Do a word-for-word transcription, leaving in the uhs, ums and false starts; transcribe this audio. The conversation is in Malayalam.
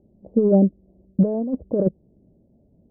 ചെയ്യാൻ ബോണസ് കുറ